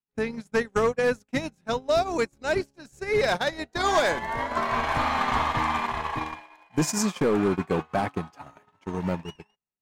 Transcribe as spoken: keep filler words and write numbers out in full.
things they wrote as kids. Hello, it's nice to see you. How you doing? This is a show where we go back in time to remember the